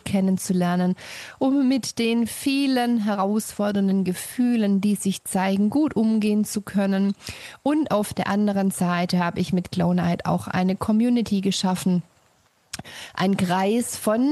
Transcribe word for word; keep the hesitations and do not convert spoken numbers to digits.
kennenzulernen, um mit den vielen herausfordernden Gefühlen, die sich zeigen, gut umgehen zu können. Und auf der anderen Seite habe ich mit Clownite auch eine Community geschaffen, ein Kreis von